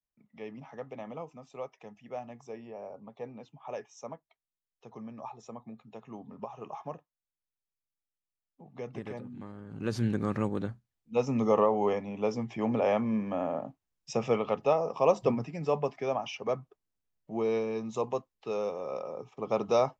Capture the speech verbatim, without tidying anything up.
جايبين حاجات بنعملها، وفي نفس الوقت كان في بقى هناك زي مكان اسمه حلقة السمك، تاكل منه أحلى سمك ممكن تاكله من البحر الأحمر. وبجد كده طب كان ما لازم نجربه ده. لازم نجربه، يعني لازم في يوم من الأيام آه، نسافر الغردقة. خلاص، طب ما تيجي نظبط كده مع الشباب ونظبط آه، في الغردقة،